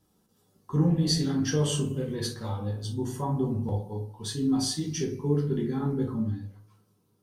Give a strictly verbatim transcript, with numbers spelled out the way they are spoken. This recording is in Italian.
Cruni si lanciò su per le scale, sbuffando un poco, così massiccio e corto di gambe com'era.